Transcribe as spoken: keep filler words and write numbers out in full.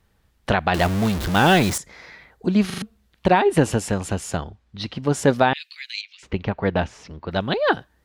trabalha muito mais, o livro traz essa sensação de que você vai acordar e você tem que acordar às cinco da manhã.